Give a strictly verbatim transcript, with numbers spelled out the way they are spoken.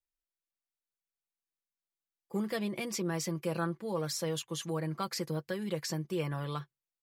Kun kävin ensimmäisen kerran Puolassa joskus vuoden kaksituhattayhdeksän tienoilla,